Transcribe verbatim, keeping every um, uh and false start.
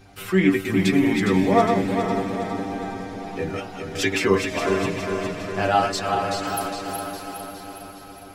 Free to continue your work in security at Oz.